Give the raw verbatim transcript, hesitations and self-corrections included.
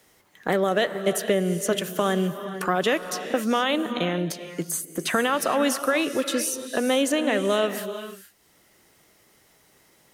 I love it. It's been such a fun project of mine, and it's the turnout's always great, which is amazing. I love